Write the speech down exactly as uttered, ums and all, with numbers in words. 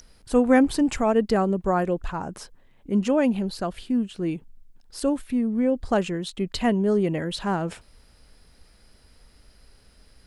So Remsen trotted down the bridle paths, enjoying himself hugely. So few real pleasures do ten millionaires have.